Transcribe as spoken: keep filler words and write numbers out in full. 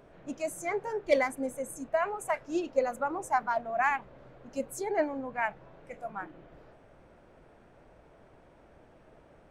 y que sientan que las necesitamos aquí y que las vamos a valorar y que tienen un lugar que tomar.